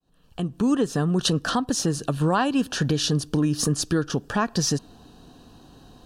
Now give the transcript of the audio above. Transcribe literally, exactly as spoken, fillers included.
And Buddhism, which encompasses a variety of traditions, beliefs, and spiritual practices,